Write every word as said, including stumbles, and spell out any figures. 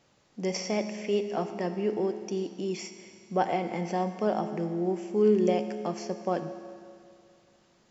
The sad fate of W O T is but an example of the woeful lack of support